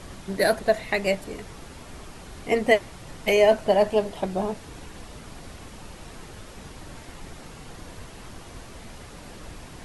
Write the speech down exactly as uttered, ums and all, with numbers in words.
دي اكتر حاجات يعني. انت ايه اكتر اكلة بتحبها؟